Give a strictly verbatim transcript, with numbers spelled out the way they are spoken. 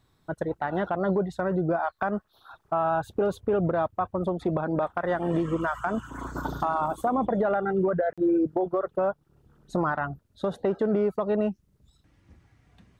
ceritanya, karena gue di sana juga akan uh, spill-spill berapa konsumsi bahan bakar yang digunakan uh, selama perjalanan gue dari Bogor ke Semarang. So stay tune di vlog ini.